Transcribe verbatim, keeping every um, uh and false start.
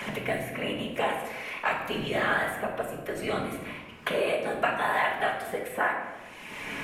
prácticas clínicas, actividades, capacitaciones que nos van a dar datos exactos